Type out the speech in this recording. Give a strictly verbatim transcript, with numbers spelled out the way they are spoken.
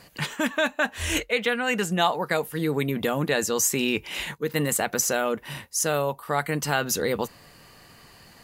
It generally does not work out for you when you don't, as you'll see within this episode. So Crockett and Tubbs are able